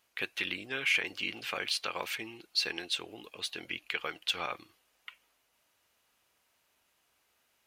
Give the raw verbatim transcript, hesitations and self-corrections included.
Catilina scheint jedenfalls daraufhin seinen Sohn aus dem Weg geräumt zu haben.